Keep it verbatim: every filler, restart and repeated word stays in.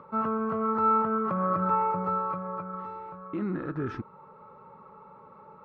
In addition,